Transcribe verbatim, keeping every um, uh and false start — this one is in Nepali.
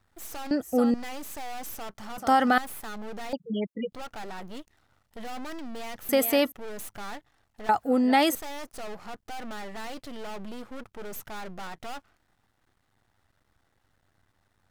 सन् उन्नाइस सय सतहत्तरमा सामुदायिक नेतृत्वका लागि रमन म्याग्सेसे पुरस्कार र उन्नाइस सय चौहत्तरमा राइट लाइभलिहुड पुरस्कारबाट